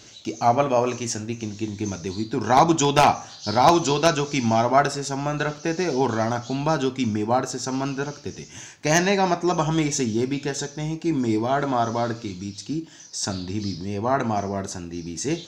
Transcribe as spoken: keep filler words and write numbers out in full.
कि आवल बावल की संधि किन किन के मध्य हुई। तो राव जोधा, राव जोधा जो कि मारवाड़ से संबंध रखते थे और राणा कुंभा जो कि मेवाड़ से संबंध रखते थे। कहने का मतलब हम इसे ये भी कह सकते हैं कि मेवाड़ मारवाड़ के बीच की संधि भी, मेवाड़ मारवाड़ संधि भी से